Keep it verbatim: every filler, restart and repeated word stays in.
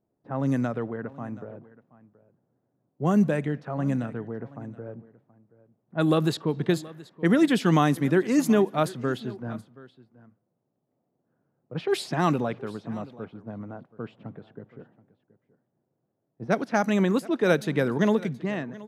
telling another where to find bread. One beggar telling another where to find bread. I love this quote because it really just reminds me there is no us versus them. But it sure sounded like there was some us versus them in that first chunk of Scripture. Is that what's happening? I mean, let's look at that together. We're going to look again